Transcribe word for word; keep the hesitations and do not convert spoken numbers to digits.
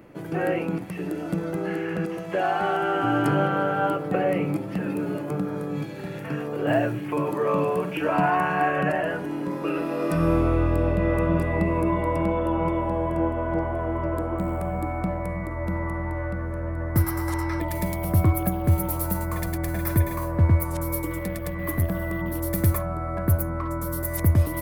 Bang to stop, bang to left for road, dried and blue.